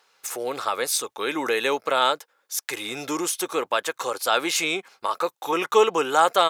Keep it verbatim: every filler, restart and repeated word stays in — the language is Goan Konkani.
फोन हांवें सकयल उडयले उपरांत स्क्रीन दुरुस्त करपाच्या खर्चाविशीं म्हाका कलकल भरला आतां.